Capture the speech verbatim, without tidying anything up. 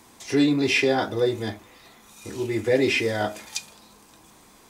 Extremely sharp, believe me. It will be very sharp.